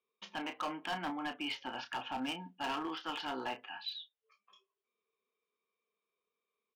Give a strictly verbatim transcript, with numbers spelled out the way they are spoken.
També compten amb una pista d'escalfament per a l'ús dels atletes.